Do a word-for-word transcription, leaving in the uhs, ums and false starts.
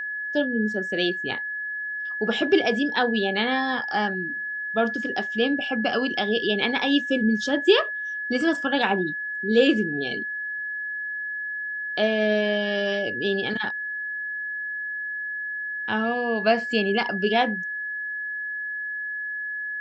اكتر من المسلسلات يعني. وبحب القديم قوي يعني انا. أم، برضو في الافلام بحب قوي الاغاني، يعني انا اي فيلم لشادية لازم اتفرج عليه، لازم يعني. آه يعني انا اهو بس يعني لا بجد.